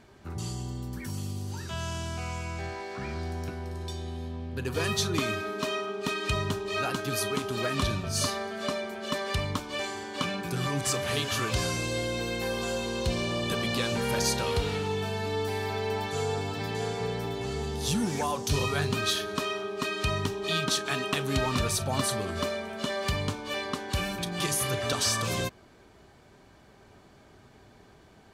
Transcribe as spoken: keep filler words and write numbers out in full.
But eventually, that gives way to vengeance. The roots of hatred, they began to fester. You vowed to avenge each and everyone responsible, to kiss the dust of your